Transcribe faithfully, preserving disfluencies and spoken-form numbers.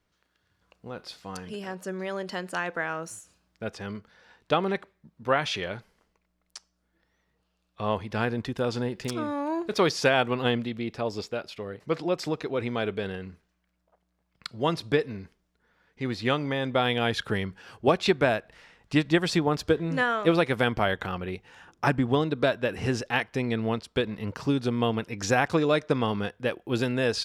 Let's find... He had some real intense eyebrows. That's him. Dominic Brascia. Oh, he died in two thousand eighteen. Aww. It's always sad when IMDb tells us that story. But let's look at what he might have been in. Once Bitten. He was young man buying ice cream. What you bet? Did you ever see Once Bitten? No. It was like a vampire comedy. I'd be willing to bet that his acting in Once Bitten includes a moment exactly like the moment that was in this